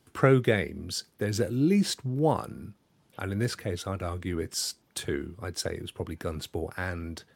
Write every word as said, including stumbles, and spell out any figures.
pro games, there's at least one, and in this case I'd argue it's two. I'd say it was probably Gunsport and